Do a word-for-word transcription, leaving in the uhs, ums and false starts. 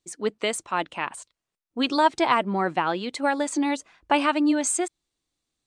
with this podcast. We'd love to add more value to our listeners by having you assist